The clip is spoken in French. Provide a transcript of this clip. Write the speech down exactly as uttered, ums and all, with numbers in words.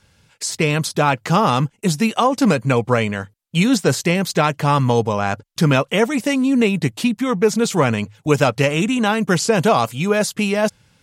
Stamps dot com is the ultimate no-brainer. Use the Stamps dot com mobile app to mail everything you need to keep your business running with up to eighty-nine percent off U S P S.